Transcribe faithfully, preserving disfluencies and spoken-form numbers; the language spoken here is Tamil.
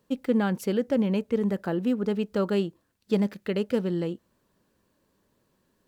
க்கு நான் செலுத்த நினைத்திருந்த கல்வி உதவித்தொகை எனக்குக் கிடைக்கவில்லை.